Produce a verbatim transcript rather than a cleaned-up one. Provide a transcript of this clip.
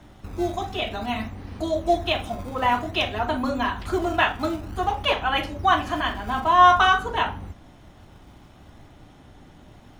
กูก็เก็บแล้วไงกูกูเก็บของกูแล้วกูเก็บแล้วแต่มึงอ่ะคือมึงแบบมึงจะต้องเก็บอะไรทุกวันขนาดนั้นนะบ้าป้าคือแบบ